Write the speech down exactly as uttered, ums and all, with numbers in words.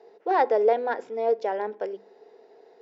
what are the landmarks near Jalan Peli~